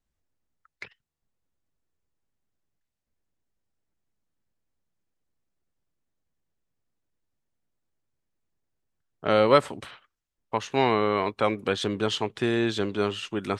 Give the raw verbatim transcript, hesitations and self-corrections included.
Euh, ouais, fr- pff, franchement, euh, en termes, bah, j'aime bien chanter, j'aime bien jouer de